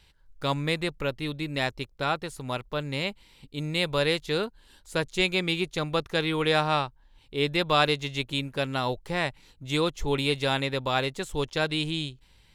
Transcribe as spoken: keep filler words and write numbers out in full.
कम्मै दे प्रति उ'दी नैतिकता ते समर्पण ने इन्ने ब'रें च सच्चें गै मिगी चंभत करी ओड़ेआ हा, एह्दे बारे च जकीन करना औखा ऐ जे ओह् छोड़ियै जाने दे बारे च सोचा दी ही।